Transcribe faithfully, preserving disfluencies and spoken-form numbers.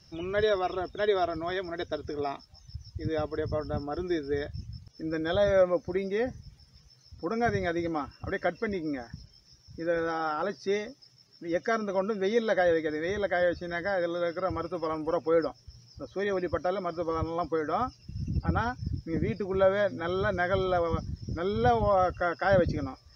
முன்னாடியே வர்ற பின்னாடி வர்ற நோயை முன்னாடியே தடுத்துக்கலாம். இது அப்படியேப்பட்ட மருந்து. இது இந்த நிலை பிடுங்கி பிடுங்காதீங்க அதிகமாக, அப்படியே கட் பண்ணிக்கோங்க. இதை அழைச்சி எக்காரந்து கொண்டு வெயிலில் காய வைக்காது. வெயிலில் காய வச்சினாக்கா இதில் இருக்கிற மருத்துவ பலன் பூரா போயிடும். இந்த சூரிய ஒளி பட்டாலே மருத்துவ பலன்லாம் போயிடும். ஆனால் நீங்கள் வீட்டுக்குள்ளவே நல்ல நகலில் நல்லா க காய வச்சுக்கணும்.